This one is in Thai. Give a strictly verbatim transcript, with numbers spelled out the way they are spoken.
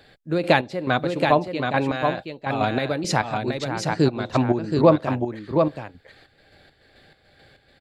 ด้วยกันเช่นมาประชุมพร้อมเพียงกันมาในวันวิสาขบูชาคือมาทำบุญร่วมกันร่วมกัน